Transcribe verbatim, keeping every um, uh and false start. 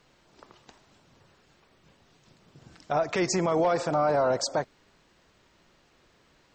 Uh, Katie, my wife and I are expecting